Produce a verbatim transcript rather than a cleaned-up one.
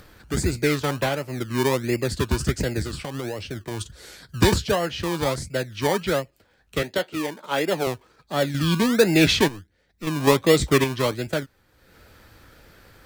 This is based on data from the Bureau of Labor Statistics, and this is from the Washington Post. This chart shows us that Georgia, Kentucky, and Idaho are leading the nation in workers quitting jobs. In fact,